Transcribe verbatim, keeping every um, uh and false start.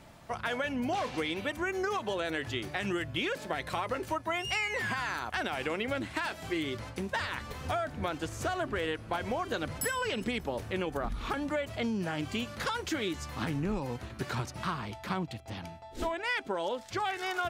I went more green with renewable energy and reduced my carbon footprint in half. And I don't even have feet. In fact, Earth Month is celebrated by more than a billion people in over one hundred ninety countries. I know because I counted them. So in April, join in on